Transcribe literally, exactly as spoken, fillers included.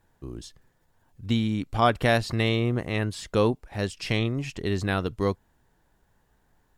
The podcast name and scope has changed. It is now the Broken